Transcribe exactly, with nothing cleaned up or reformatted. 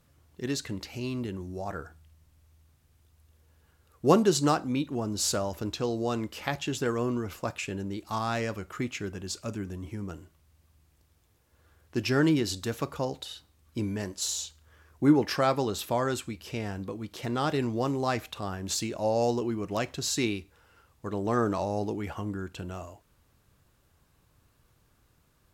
It is contained in water. One does not meet oneself until one catches their own reflection in the eye of a creature that is other than human. The journey is difficult, immense. We will travel as far as we can, but we cannot in one lifetime see all that we would like to see or to learn all that we hunger to know.